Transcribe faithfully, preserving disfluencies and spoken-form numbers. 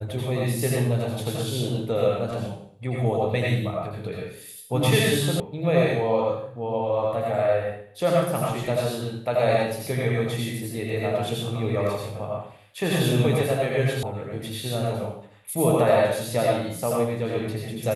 就会陷入那种城市的那种诱惑的魅力吧，对不对？我确实是因为我我大概虽然不常去，但是大概几个月会去一次夜店啊，就是朋友邀请的话，确实会在那边认识好的人，尤其是那种富二代啊，就是家里稍微比较有钱，就在